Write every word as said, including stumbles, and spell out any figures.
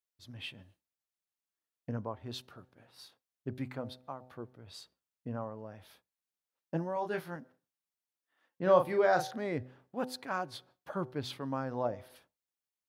His mission and about His purpose. It becomes our purpose in our life. And we're all different. You know, if you ask me, what's God's purpose for my life?